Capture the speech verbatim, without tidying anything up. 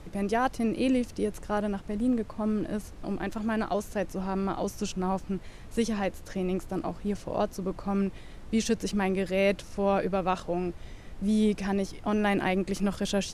Stipendiatin Elif, die jetzt gerade nach Berlin gekommen ist, um einfach mal eine Auszeit zu haben, mal auszuschnaufen, Sicherheitstrainings dann auch hier vor Ort zu bekommen. Wie schütze ich mein Gerät vor Überwachung? Wie kann ich online eigentlich noch recherchieren?